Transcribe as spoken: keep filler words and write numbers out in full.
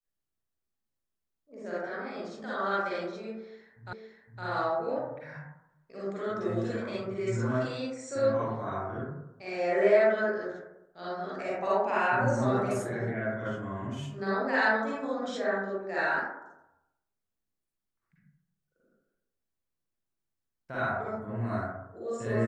Exatamente. Então, ela vende algo, um produto, ele tem preço fixo, é, leva, aham, é palpável, não tem, não dá, não tem como tirar do lugar. Pro- Os, os